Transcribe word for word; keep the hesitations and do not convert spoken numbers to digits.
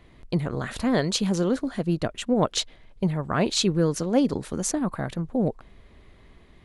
In her left hand she has a little heavy Dutch watch. In her right she wields a ladle for the sauerkraut and pork.